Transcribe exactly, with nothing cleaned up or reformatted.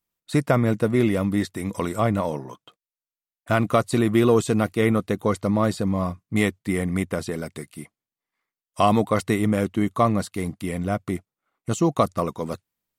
Sitä mieltä William Wisting oli aina ollut. Hän katseli viloisena keinotekoista maisemaa, miettien mitä siellä teki. Aamukasti imeytyi kangaskenkien läpi, ja sukat alkoivat